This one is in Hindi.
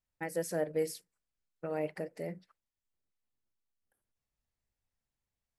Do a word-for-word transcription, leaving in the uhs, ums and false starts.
एज अ सर्विस प्रोवाइड करते हैं।